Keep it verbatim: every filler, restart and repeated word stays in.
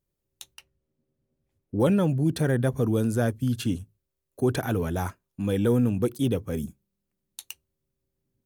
Wannan butar dafa ruwan zafi ce ko ta alwala mai launin baƙi da fari.